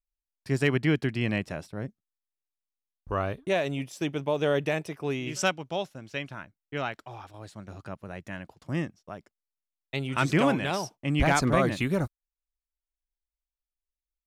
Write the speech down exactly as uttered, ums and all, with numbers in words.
Because they would do it through D N A test, right? Right. Yeah, and you'd sleep with both. They're identically... You slept with both of them same time. You're like, oh, I've always wanted to hook up with identical twins. Like, and you just I'm doing don't this. Know. And you Bats got and pregnant. Bugs, you gotta...